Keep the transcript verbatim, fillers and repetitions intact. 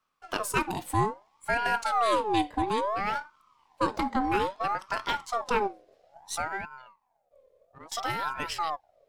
Cảnh sát địa phương với lửa trên nhà đều khổ nạn nói vụ tấn công này là một tội ác chiến tranh.